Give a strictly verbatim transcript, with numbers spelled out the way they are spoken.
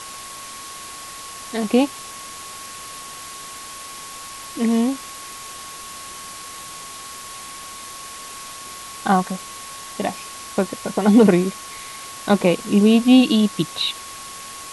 Oke. Mhm. Ah, okey. Gracias, porque está sonando horrible. Okey, Luigi y Peach.